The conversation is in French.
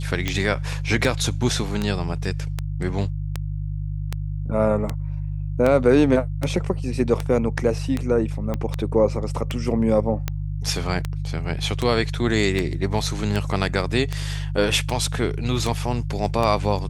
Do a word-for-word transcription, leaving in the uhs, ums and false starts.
Il fallait que je, je garde ce beau souvenir dans ma tête. Mais bon. Ah là. Ah bah oui, mais à chaque fois qu'ils essaient de refaire nos classiques, là, ils font n'importe quoi. Ça restera toujours mieux avant. C'est vrai, c'est vrai. Surtout avec tous les, les- les bons souvenirs qu'on a gardés. Euh, je pense que nos enfants ne pourront pas avoir